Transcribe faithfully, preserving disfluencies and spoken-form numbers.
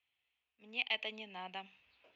мне это не надо